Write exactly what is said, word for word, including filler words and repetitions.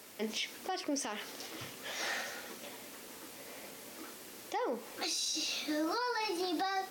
Antes, podes começar. Então. Ladybug,